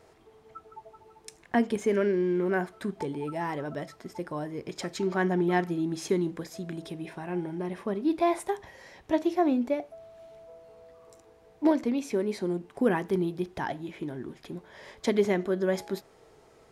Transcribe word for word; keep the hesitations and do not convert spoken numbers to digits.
Anche se non, non ha tutte le gare, vabbè, tutte queste cose, e c'ha cinquanta miliardi di missioni impossibili che vi faranno andare fuori di testa, praticamente molte missioni sono curate nei dettagli fino all'ultimo. Cioè, ad esempio, dovrai spostare